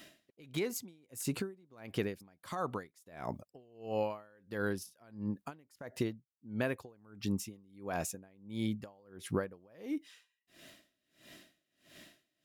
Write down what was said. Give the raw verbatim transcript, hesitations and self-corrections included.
It gives me a security blanket if my car breaks down or there's an unexpected medical emergency in the U S and I need dollars right away.